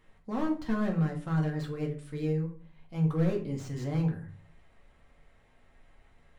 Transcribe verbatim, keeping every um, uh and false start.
Long time my father has waited for you, and great is his anger.